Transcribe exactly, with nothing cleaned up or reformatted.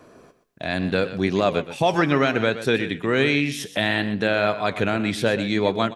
and uh, we love it. Hovering around about thirty degrees, and uh, I can only say to you, I won't